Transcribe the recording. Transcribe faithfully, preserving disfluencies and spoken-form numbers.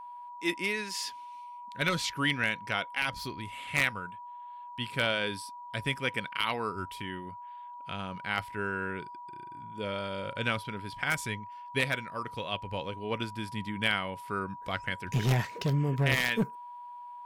it is... I know Screen Rant got absolutely hammered because I think like an hour or two um, after the announcement of his passing, they had an article up about like, well, what does Disney do now for Black Panther two? Yeah, give him a break. And